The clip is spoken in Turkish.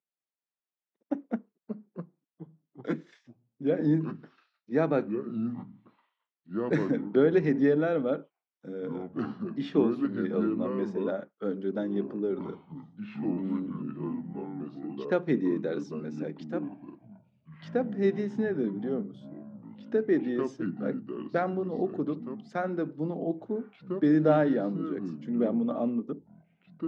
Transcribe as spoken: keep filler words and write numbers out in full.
Ya in ya bak Ya in Ya bak böyle hediyeler var. Eee, iş olsun Böyle diye alınan hediyeler var. mesela önceden yapılırdı. İş olsun diye alınan mesela. Kitap hediye edersin önceden mesela. Kitap yapılırdı. kitap hediyesi nedir biliyor musun? Kitap Kitap hediyesi hediye bak edersin ben bunu mesela. okudum. Kitap Sen de bunu oku. kitap Beni daha iyi hediyesi anlayacaksın. Çünkü ben bunu anladım.